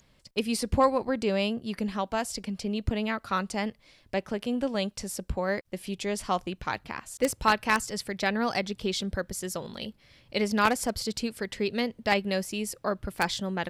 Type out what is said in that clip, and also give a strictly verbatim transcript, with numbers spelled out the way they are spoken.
If you support what we're doing, you can help us to continue putting out content by clicking the link to support the Future is Healthy podcast. This podcast is for general education purposes only. It is not a substitute for treatment, diagnoses, or professional medical